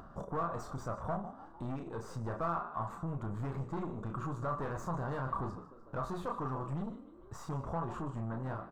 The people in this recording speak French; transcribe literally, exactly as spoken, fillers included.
Pourquoi est-ce que ça prend et euh, s'il n'y a pas un fond de vérité ou quelque chose d'intéressant derrière à creuser. Alors c'est sûr qu'aujourd'hui, si on prend les choses d'une manière